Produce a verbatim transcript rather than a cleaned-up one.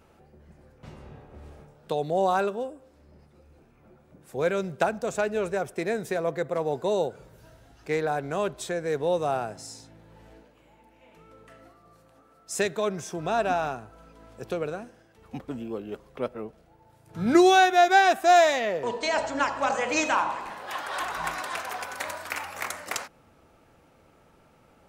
¿Tomó algo? ¿Fueron tantos años de abstinencia lo que provocó que la noche de bodas se consumara? ¿Esto es verdad? Como digo yo, claro. ¡Nueve veces! Usted hace una cuadrerida.